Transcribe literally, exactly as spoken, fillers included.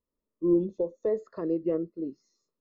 room for first Canadian Place.